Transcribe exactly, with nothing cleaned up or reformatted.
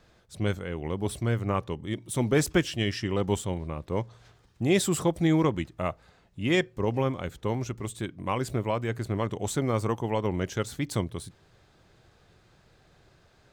sme v é ú, lebo sme v NATO, som bezpečnejší, lebo som v NATO, nie sú schopní urobiť. A je problém aj v tom, že proste mali sme vlády, aké sme mali, to osemnásť rokov vládol Mečiar s Ficom, to si...